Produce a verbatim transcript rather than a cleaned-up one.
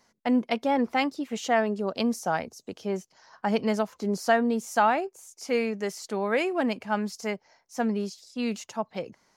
And again, thank you for sharing your insights, because I think there's often so many sides to the story when it comes to some of these huge topics